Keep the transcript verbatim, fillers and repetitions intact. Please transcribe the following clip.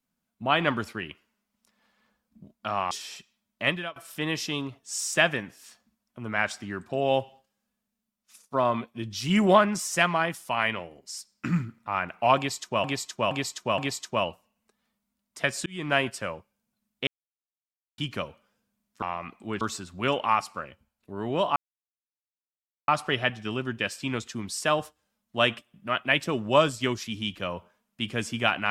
My number three uh, ended up finishing seventh on the Match of the Year poll from the G one semifinals on August twelfth. August twelfth. August twelfth. August twelfth. Tetsuya Naito, Hiko, um, versus Will Ospreay, where Will Ospreay had to deliver Destinos to himself, like Naito was Yoshihiko because he got knocked